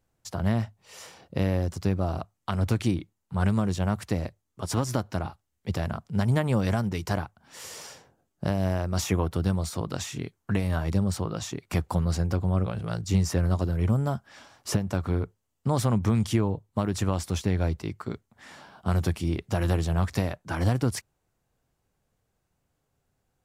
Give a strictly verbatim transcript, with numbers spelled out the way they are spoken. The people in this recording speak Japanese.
したね。えー、例えば、あの時、〇〇じゃなくて、バツバツだったら、みたいな、何々を選んでいたら、えー、まあ仕事でもそうだし、恋愛でもそうだし、結婚の選択もあるかもしれない。人生の中でのいろんな選択のその分岐をマルチバースとして描いていく。あの時、誰々じゃなくて、誰々と付き